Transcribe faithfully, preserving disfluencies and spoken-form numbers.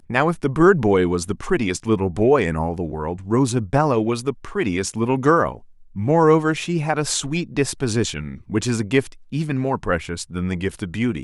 Now if the bird boy was the prettiest little boy in all the world, Rosabella was the prettiest little girl. Moreover, she had a sweet disposition, which is a gift even more precious than the gift of beauty.